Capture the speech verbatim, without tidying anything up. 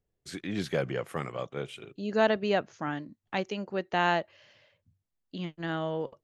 You just gotta be upfront about that shit. You gotta be upfront. I think with that, you know